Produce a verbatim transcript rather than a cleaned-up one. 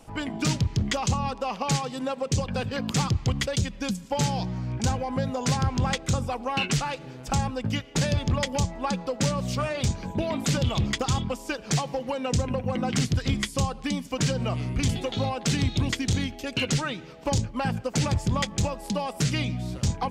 Been duped, the hard, the hard. You never thought that hip-hop would take it this far. Now I'm in the limelight cause I rhyme tight. Time to get paid, blow up like the world's trade. Born sinner, the opposite of a winner. Remember when I used to eat sardines for dinner? Peace to Ron G, Brucey B, Kid Capri, Funk Master Flex, Love Bug, Star Ski. I'm